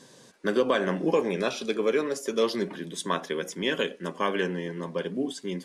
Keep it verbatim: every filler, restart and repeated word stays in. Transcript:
На глобальном уровне наши договоренности должны предусматривать меры, направленные на борьбу с неинформированностью